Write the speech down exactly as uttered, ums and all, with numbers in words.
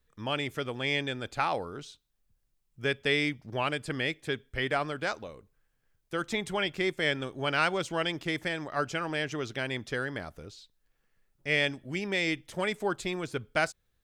money for the land and the towers that they wanted to make to pay down their debt load. thirteen twenty K-Fan, when I was running K-Fan, our general manager was a guy named Terry Mathis, and we made, twenty fourteen was the best